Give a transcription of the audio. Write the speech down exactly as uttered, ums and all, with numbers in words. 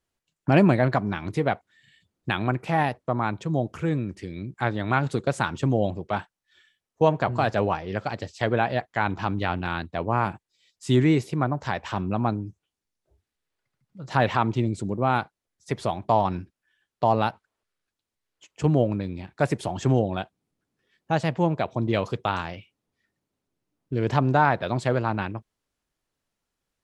มันไม่เหมือนกันกับหนังที่แบบหนังมันแค่ประมาณชั่วโมงครึ่งถึงอ่ะอย่างมากสุดก็สามชั่วโมงถูกปะพ่วงกับก็อาจจะไหวแล้วก็อาจจะใช้เวลาการทำยาวนานแต่ว่าซีรีส์ที่มันต้องถ่ายทำแล้วมันถ่ายทำทีนึงสมมุติว่าสิบสองตอนตอนละชั่วโมงหนึ่งเนี่ยก็สิบสองชั่วโมงแล้วถ้าใช้พ่วงกับคนเดียวคือตายหรือทำได้แต่ต้องใช้เวลานาน